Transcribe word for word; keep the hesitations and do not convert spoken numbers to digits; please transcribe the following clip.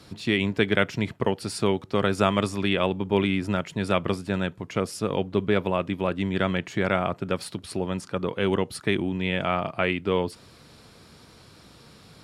tie integračných procesov, ktoré zamrzli alebo boli značne zabrzdené počas obdobia vlády Vladimíra Mečiara a teda vstup Slovenska do Európskej únie a aj do